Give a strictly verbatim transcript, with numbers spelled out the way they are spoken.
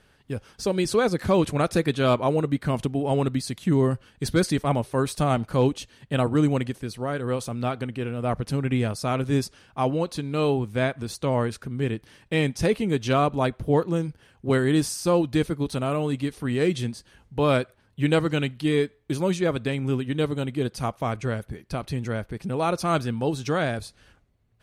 Yeah. So, I mean, so as a coach, when I take a job, I want to be comfortable. I want to be secure, especially if I'm a first time coach and I really want to get this right, or else I'm not going to get another opportunity outside of this. I want to know that the star is committed. And taking a job like Portland, where it is so difficult to not only get free agents, but you're never going to get, as long as you have a Dame Lillard, you're never going to get a top five draft pick, top ten draft pick. And a lot of times in most drafts,